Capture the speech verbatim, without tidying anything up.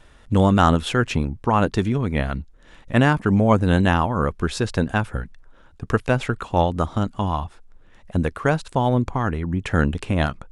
No amount of searching brought it to view again, and after more than an hour of persistent effort, the professor called the hunt off, and the crestfallen party returned to camp.